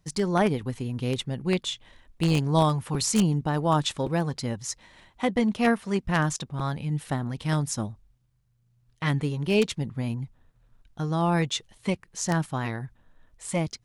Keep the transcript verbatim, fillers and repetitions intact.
was delighted with the engagement which, being long foreseen by watchful relatives, had been carefully passed upon in family council. And the engagement ring, a large, thick sapphire, set